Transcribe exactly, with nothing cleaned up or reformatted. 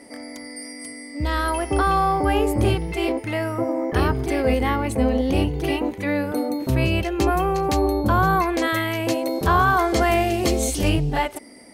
Now it always deep, deep blue. Up to eight hours, no leaking through. Free to move all night, always sleep at